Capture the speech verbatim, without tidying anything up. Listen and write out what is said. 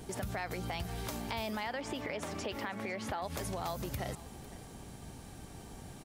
use them for everything. And my other secret is to take time for yourself as well, because